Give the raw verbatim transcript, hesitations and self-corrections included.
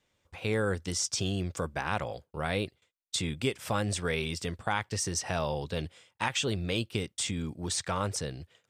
prepare this team for battle, right? To get funds raised and practices held and actually make it to Wisconsin,